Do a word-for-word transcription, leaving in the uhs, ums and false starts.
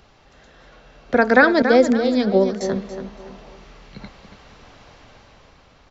программа для изменения голоса